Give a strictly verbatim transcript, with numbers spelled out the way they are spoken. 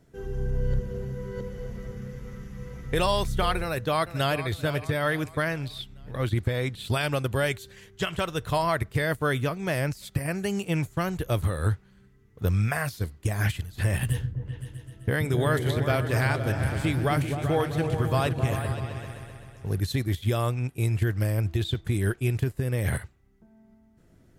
It all started on a dark night in a cemetery with friends. Rosie Page slammed on the brakes, jumped out of the car to care for a young man standing in front of her with a massive gash in his head. Hearing the worst was about to happen, she rushed towards him to provide care, only to see this young, injured man disappear into thin air.